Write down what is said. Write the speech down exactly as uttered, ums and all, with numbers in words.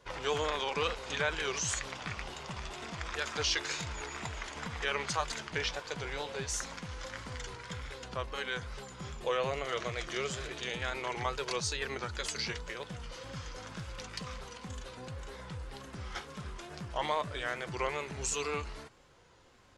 yoluna doğru ilerliyoruz. Yaklaşık yarım saat kırk beş dakikadır yoldayız. Tabii böyle oyalana oyalana gidiyoruz. Yani normalde burası yirmi dakika sürecek bir yol. Ama yani buranın huzuru